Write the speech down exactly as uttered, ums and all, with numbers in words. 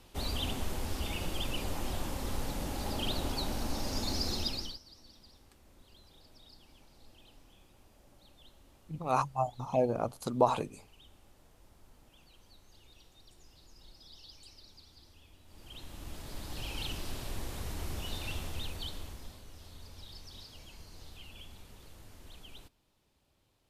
أحلى حاجة قعدة البحر دي.